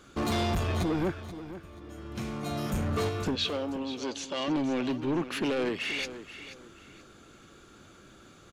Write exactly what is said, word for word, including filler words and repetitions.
Dann schauen wir uns jetzt an, einmal die Burg vielleicht.